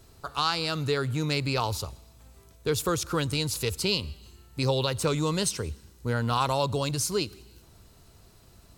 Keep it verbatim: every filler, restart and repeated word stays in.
I am, there you may be also. There's First Corinthians fifteen. Behold, I tell you a mystery. We are not all going to sleep,